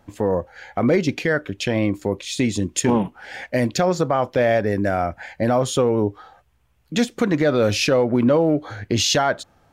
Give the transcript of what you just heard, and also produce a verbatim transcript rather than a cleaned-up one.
for a major character change for season two. Mm. And tell us about that, and uh, and also just putting together a show. We know it's shot